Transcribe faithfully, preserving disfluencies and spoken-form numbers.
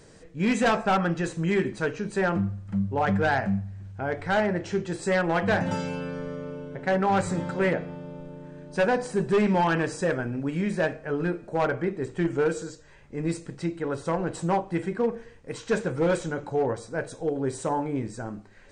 use our thumb and just mute it. So it should sound like that. Okay, and it should just sound like that. Okay, nice and clear. So that's the D minor seven. We use that a little, quite a bit. There's two verses in this particular song. It's not difficult. It's just a verse and a chorus. That's all this song is. Um,